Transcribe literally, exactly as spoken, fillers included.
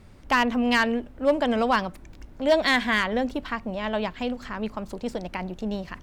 การทำงานร่วมกันระหว่างเรื่องอาหารเรื่องที่พักอย่างเงี้ยเราอยากให้ลูกค้ามีความสุขที่สุดในการอยู่ที่นี่ค่ะ